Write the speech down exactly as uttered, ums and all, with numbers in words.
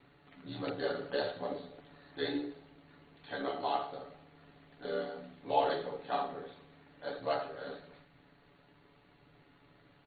even they are the best ones, they cannot master the knowledge of calculus as much as